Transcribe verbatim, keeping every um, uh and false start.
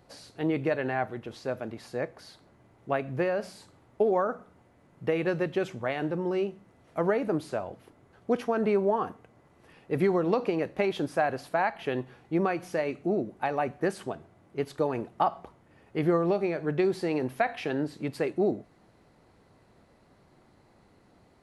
and you'd get an average of seventy-six, like this, or data that just randomly array themselves. Which one do you want? If you were looking at patient satisfaction, you might say, ooh, I like this one. It's going up. If you were looking at reducing infections, you'd say, ooh,